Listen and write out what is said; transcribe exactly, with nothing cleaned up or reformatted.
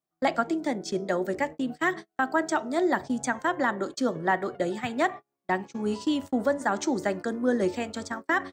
lại có tinh thần chiến đấu với các team khác và quan trọng nhất là khi Trang Pháp làm đội trưởng là đội đấy hay nhất. Đáng chú ý khi Phù Vân giáo chủ dành cơn mưa lời khen cho Trang Pháp